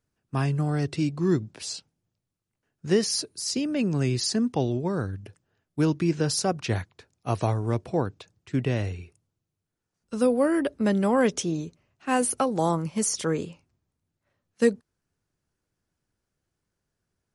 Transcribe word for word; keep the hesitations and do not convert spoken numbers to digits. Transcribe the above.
minority groups. This seemingly simple word will be the subject of our report today. The word minority has a long history. The